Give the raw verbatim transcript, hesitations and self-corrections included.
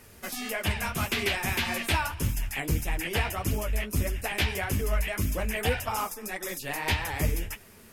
She a me nobody else. Anytime me a go pour them, same time me a do them. When me rip off the negligee.